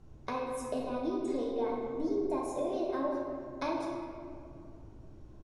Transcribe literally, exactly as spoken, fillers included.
Als Energieträger dient das Öl auch als